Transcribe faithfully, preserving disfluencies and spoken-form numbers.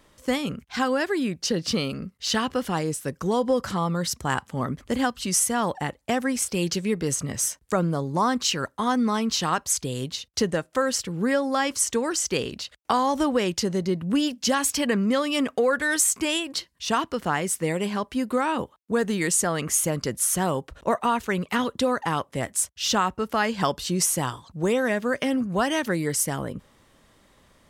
thing, however you cha-ching. Shopify is the global commerce platform that helps you sell at every stage of your business. From the launch your online shop stage to the first real-life store stage, all the way to the did we just hit a million orders stage. Shopify's there to help you grow. Whether you're selling scented soap or offering outdoor outfits, Shopify helps you sell. Wherever and whatever you're selling.